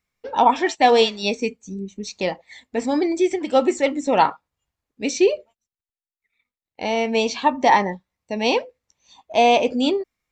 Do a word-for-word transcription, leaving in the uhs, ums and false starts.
او عشر ثواني يا ستي، مش مشكله. بس المهم ان انت لازم تجاوبي السؤال بسرعه. ماشي. آه ماشي، هبدا انا. تمام. آه اتنين.